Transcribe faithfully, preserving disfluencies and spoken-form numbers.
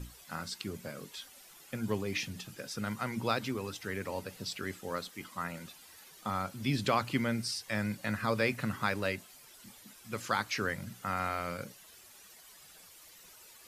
ask you about in relation to this. And I'm, I'm glad you illustrated all the history for us behind uh, these documents and, and how they can highlight the fracturing uh,